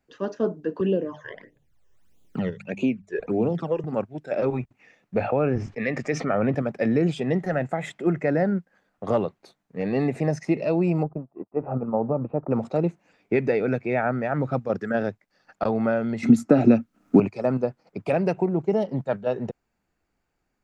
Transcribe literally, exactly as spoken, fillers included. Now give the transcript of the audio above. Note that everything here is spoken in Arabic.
تفضفض بكل راحة يعني. مم. اكيد. ونقطه برضو مربوطه قوي بحوار إز- ان انت تسمع وان انت ما تقللش، ان انت ما ينفعش تقول كلام غلط. يعني ان في ناس كتير قوي ممكن تفهم الموضوع بشكل مختلف، يبدا يقول لك ايه يا عم، يا عم كبر دماغك، او ما مش مستاهله. والكلام ده الكلام ده كله كده انت بدا انت